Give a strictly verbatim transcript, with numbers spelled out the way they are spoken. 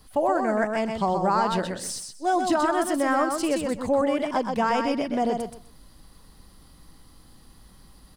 Foreigner and Paul Rogers. Lil Jon has announced he has recorded a guided meditation.